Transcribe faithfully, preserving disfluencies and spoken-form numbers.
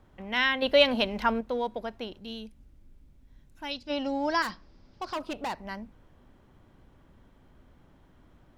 หน้านี่ก็ยังเห็นทำตัวปกติดีใครจะไปรู้ล่ะว่าเขาคิดแบบนั้น